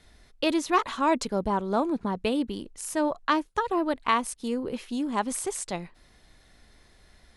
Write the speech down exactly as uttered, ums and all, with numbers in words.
It is rat hard to go about alone with my baby, so I thought I would ask you if you have a sister.